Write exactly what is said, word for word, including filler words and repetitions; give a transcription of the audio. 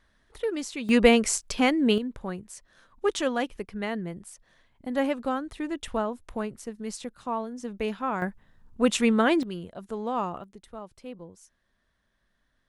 through Mister Eubank's ten main points, which are like the commandments, and I have gone through the twelve points of Mister Collins of Behar, which remind me of the law of the twelve tables.